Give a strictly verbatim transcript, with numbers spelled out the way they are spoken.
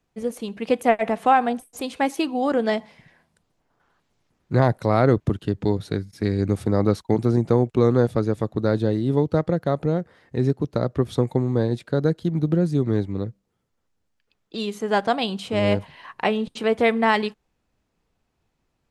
assim, porque de certa forma a gente se sente mais seguro, né? Ah, claro, porque, pô, cê, cê- no final das contas, então o plano é fazer a faculdade aí e voltar pra cá pra executar a profissão como médica daqui do Brasil mesmo, né? Isso, exatamente. É, É, a gente vai terminar ali